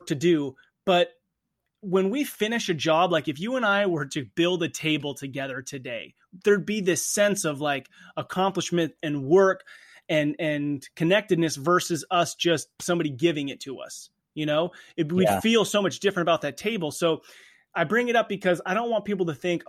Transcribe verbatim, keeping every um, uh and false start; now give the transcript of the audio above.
to do. But when we finish a job, like if you and I were to build a table together today, there'd be this sense of like accomplishment and work and, and connectedness versus us just somebody giving it to us. You know, it, we yeah. feel so much different about that table. So I bring it up because I don't want people to think,